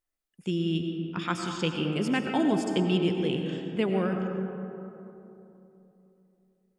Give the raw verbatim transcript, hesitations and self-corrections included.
the hostage taking. As a matter, almost immediately, there were